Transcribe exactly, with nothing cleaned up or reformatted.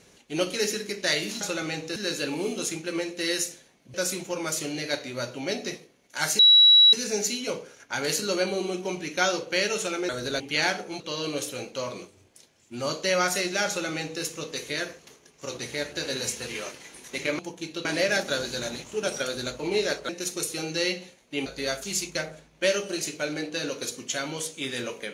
Y no quiere decir que te aísles solamente desde el mundo, simplemente es das información negativa a tu mente. Así de sencillo. A veces lo vemos muy complicado, pero solamente a través de limpiar un, todo nuestro entorno. No te vas a aislar, solamente es proteger, protegerte del exterior. De que un poquito de manera a través de la lectura, a través de la comida. Es cuestión de actividad física, pero principalmente de lo que escuchamos y de lo que vemos.